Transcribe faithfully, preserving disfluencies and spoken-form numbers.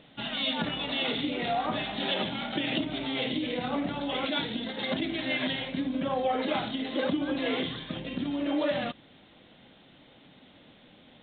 Doing it, and doing it well.